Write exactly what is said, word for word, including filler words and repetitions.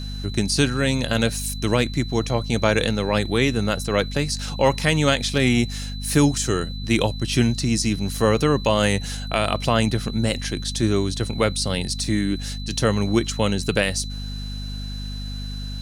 you're considering, and if the right people are talking about it in the right way, then that's the right place? Or can you actually filter the opportunities even further by uh, applying different metrics to those different websites to determine which one is the best?